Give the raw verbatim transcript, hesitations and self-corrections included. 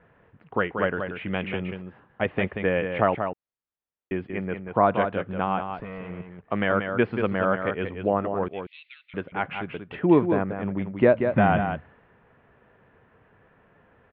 great writers that she mentions. I think that Child is in this project of not saying America, this is America is one or the other. It is actually the two of them, and we get that